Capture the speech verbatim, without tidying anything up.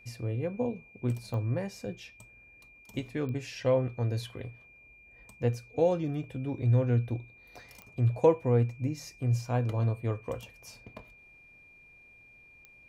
this variable with some message, it will be shown on the screen. That's all you need to do in order to incorporate this inside one of your projects.